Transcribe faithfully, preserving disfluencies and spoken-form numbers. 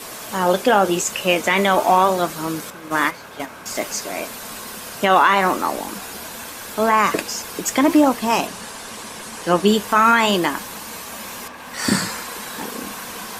Wow, look at all these kids. I know all of them from last year, sixth grade. Yo, I don't know them. Relax. It's gonna be okay. You'll be fine.